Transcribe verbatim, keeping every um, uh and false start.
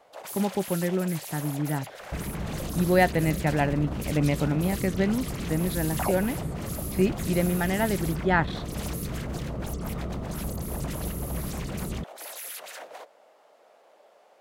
¿Cómo puedo ponerlo en estabilidad? Y voy a tener que hablar de mi, de mi economía, que es Venus, de mis relaciones, ¿sí? Y de mi manera de brillar.